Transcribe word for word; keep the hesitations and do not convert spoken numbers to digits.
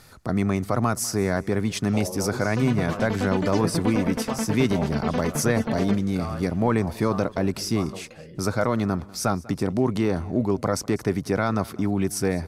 Помимо информации о первичном месте захоронения, также удалось выявить сведения о бойце по имени Ермолин Федор Алексеевич, захороненном в Санкт-Петербурге, угол проспекта Ветеранов и улицы